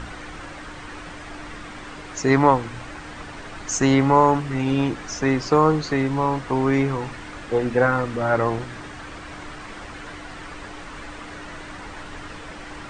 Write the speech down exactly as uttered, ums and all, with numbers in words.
Simón, Simón, mi, sí soy Simón, tu hijo, el gran varón.